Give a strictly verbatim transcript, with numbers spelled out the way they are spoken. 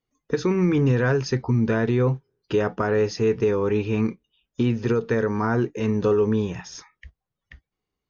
Es un mineral secundario que aparece de origen hidrotermal en Dolomias.